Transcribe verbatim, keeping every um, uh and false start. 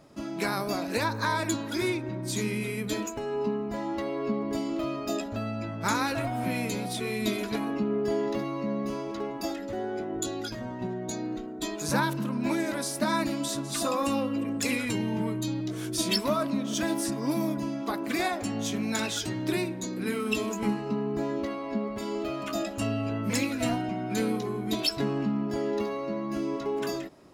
Говоря о любви тебе, о любви тебе. Завтра мы расстанемся, сори и увы. Сегодня же целуй покрепче наши три любви.